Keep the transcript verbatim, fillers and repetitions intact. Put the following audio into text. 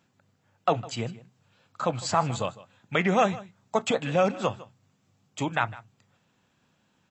Ông Chiến: Không xong rồi, mấy đứa ơi, có chuyện lớn rồi. Chú Năm: